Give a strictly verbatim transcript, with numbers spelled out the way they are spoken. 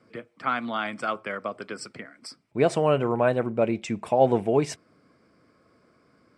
timelines out there about the disappearance. We also wanted to remind everybody to call the voice